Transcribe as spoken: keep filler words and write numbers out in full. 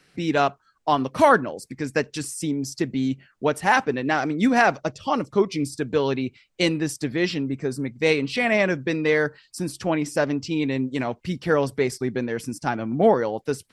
beat up on the Cardinals, because that just seems to be what's happened. And now, I mean, you have a ton of coaching stability in this division because McVay and Shanahan have been there since twenty seventeen. And, you know, Pete Carroll's basically been there since time immemorial at this